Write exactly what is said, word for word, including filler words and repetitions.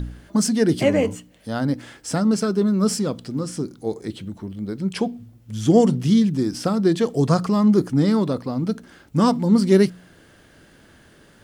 Yapması gerekir evet. onu. Yani sen mesela demin nasıl yaptın, nasıl o ekibi kurdun dedin. Çok zor değildi. Sadece odaklandık. Neye odaklandık? Ne yapmamız gerek?